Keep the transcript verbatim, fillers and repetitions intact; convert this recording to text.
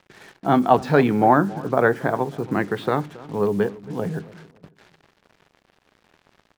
Um, I'll tell you more about our travels with Microsoft a little bit later.